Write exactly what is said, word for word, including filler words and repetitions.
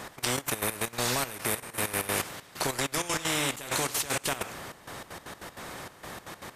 è normale che eh, corridoi da corsia a tappo